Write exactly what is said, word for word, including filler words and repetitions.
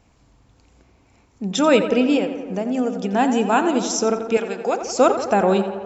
джой привет данилов геннадий иванович сорок первый год сорок второй